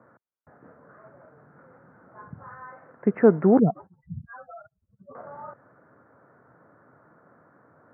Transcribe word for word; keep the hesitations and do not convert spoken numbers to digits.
Ты чё, дура?